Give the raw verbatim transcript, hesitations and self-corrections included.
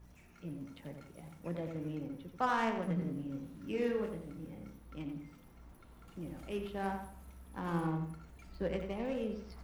in eternity? What does it mean in Dubai? What does it mean in E U? What does it mean in, in you know, Asia? Um, so it varies